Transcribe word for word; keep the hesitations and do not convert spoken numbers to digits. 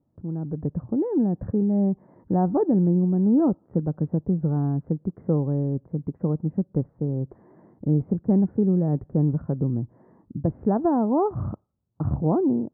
תמונה בבית החולים, להתחיל לעבוד על מיומנויות של בקשת עזרה, של תקשורת, של תקשורת משתפת, של כן אפילו לעדכן וכדומה. בשלב הארוך, הכרוני,